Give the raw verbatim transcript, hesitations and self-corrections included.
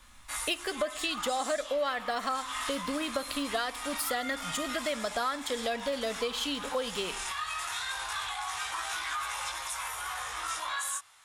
एक बक्खी जौहर होआ'रदा हा ते दूई बक्खी राजपूत सैनक युद्ध दे मैदान च लड़दे लड़दे शहीद होई गे।